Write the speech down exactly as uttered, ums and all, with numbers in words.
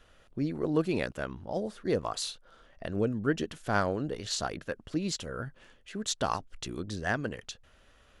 We were looking at them, all three of us, and when Bridget found a sight that pleased her, she would stop to examine it.